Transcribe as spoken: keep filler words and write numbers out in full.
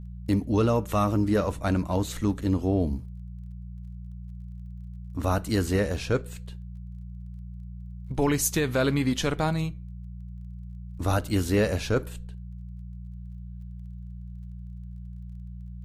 Im Urlaub waren wir auf einem Ausflug in Rom. Wart ihr sehr erschöpft? Boli ste veľmi vyčerpaní? Wart ihr sehr erschöpft?